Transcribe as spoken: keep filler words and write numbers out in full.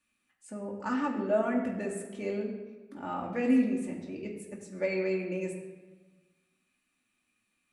So I have learned this skill uh, very recently. It's it's very very nice.